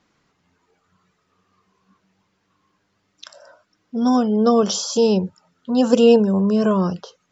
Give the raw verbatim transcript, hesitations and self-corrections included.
ноль ноль семь не время умирать